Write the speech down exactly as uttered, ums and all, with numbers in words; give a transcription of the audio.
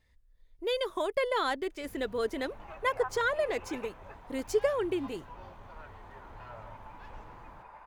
నేను హోటల్లో ఆర్డర్ చేసిన భోజనం నాకు చాలా నచ్చింది. రుచిగా ఉండింది.